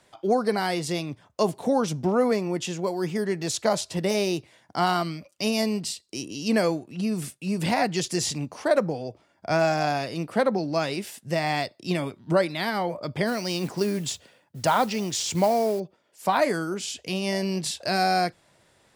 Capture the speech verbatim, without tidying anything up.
organizing, of course, brewing, which is what we're here to discuss today. Um, and, you know, you've you've had just this incredible, uh, incredible life that, you know, right now apparently includes dodging small fires and uh,